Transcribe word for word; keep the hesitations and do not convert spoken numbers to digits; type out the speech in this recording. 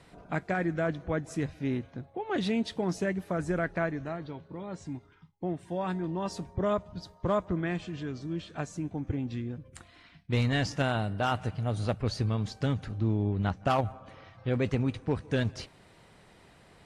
a caridade pode ser feita? Como a gente consegue fazer a caridade ao próximo conforme o nosso próprio, próprio Mestre Jesus assim compreendia? Bem, nesta data que nós nos aproximamos tanto do Natal, realmente é muito importante